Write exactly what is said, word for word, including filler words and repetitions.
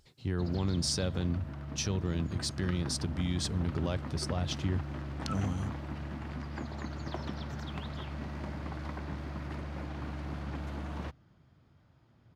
Here, one in seven children experienced abuse or neglect this last year. Oh, wow.